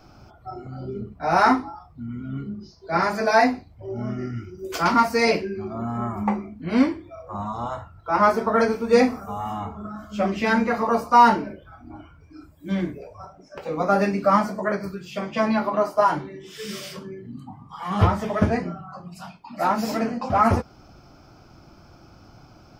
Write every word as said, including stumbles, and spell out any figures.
हाँ कहाँ से लाए? कहाँ से? हम्म कहाँ से पकड़े थे तुझे? शमशान क्या कब्रिस्तान? हम्म चल बता जल्दी, कहाँ से पकड़े थे तुझे? शमशान या कब्रिस्तान? कहाँ से पकड़े थे? कहाँ से पकड़े थे? कहाँ से?